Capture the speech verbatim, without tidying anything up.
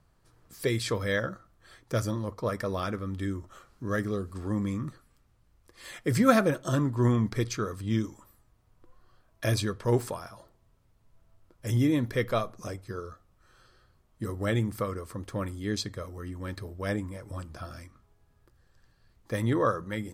facial hair. Doesn't look like a lot of them do regular grooming. If you have an ungroomed picture of you as your profile, and you didn't pick up like your your wedding photo from twenty years ago where you went to a wedding at one time, then you are making